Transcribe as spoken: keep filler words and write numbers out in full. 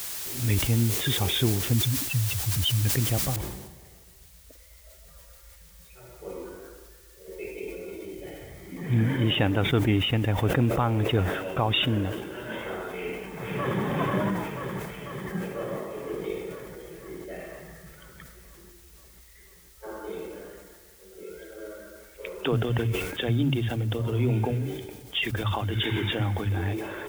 每天至少十五分钟，这样就会比现在更加棒。嗯，一想到说比现在会更棒，就高兴了。多多的在印地上面多多的用功，取个好的结果自然会来。